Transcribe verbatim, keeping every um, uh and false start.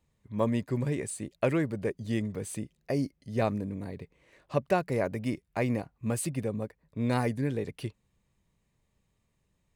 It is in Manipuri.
ꯃꯃꯤ ꯀꯨꯝꯍꯩ ꯑꯁꯤ ꯑꯔꯣꯏꯕꯗ ꯌꯦꯡꯕꯁꯤ ꯑꯩ ꯌꯥꯝꯅ ꯅꯨꯡꯉꯥꯏꯔꯦ꯫ ꯍꯞꯇꯥ ꯀꯌꯥꯗꯒꯤ ꯑꯩꯅ ꯃꯁꯤꯒꯤꯗꯃꯛ ꯉꯥꯏꯗꯨꯅ ꯂꯩꯔꯛꯈꯤ꯫